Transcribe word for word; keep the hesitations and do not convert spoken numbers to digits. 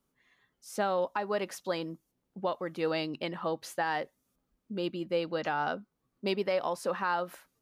So I would explain what we're doing in hopes that maybe they would, uh, maybe they also have